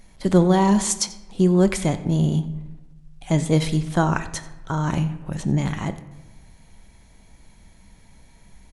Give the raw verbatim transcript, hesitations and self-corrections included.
To the last, he looks at me as if he thought I was mad.